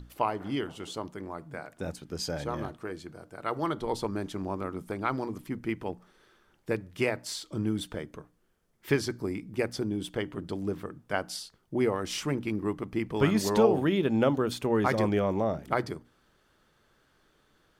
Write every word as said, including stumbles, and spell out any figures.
five years or something like that. That's what they're saying. So I'm yeah. not crazy about that. I wanted to also mention one other thing. I'm one of the few people that gets a newspaper, physically gets a newspaper delivered. That's we are a shrinking group of people. But and you we're still all, read a number of stories I on do. the online. I do.